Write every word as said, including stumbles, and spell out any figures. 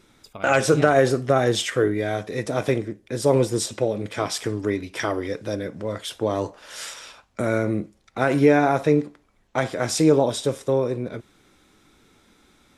It's fine. That is, Yeah. that is that is true. Yeah, it. I think as long as the supporting cast can really carry it, then it works well. Um, uh, yeah, I think I I see a lot of stuff though in